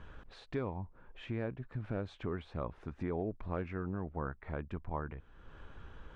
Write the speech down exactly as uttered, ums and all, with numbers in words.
Still, she had to confess to herself that the old pleasure in her work had departed.